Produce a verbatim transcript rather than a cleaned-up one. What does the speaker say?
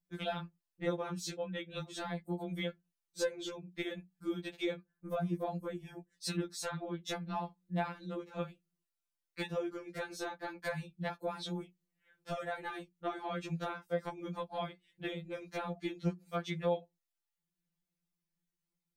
Việc làm, đeo bám sự ổn định lâu dài của công việc, dành dụm tiền, gửi tiết kiệm và hy vọng về hưu sẽ được xã hội chăm lo đã lỗi thời. Cái thời gừng càng già càng cay đã qua rồi. Thời đại này đòi hỏi chúng ta phải không ngừng học hỏi để nâng cao kiến thức và trình độ.